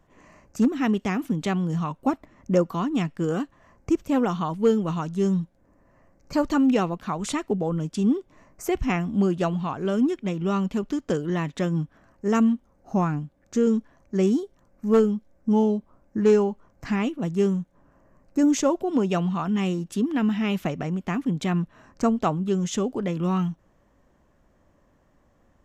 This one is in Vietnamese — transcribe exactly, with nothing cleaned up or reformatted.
Chiếm hai mươi tám phần trăm người họ Quách đều có nhà cửa, tiếp theo là họ Vương và họ Dương. Theo thăm dò và khảo sát của Bộ Nội chính, xếp hạng mười dòng họ lớn nhất Đài Loan theo thứ tự là Trần, Lâm, Hoàng, Trương, Lý, Vương, Ngô, Liêu, Thái và Dương. Dân số của mười dòng họ này chiếm năm mươi hai phẩy bảy mươi tám phần trăm trong tổng dân số của Đài Loan.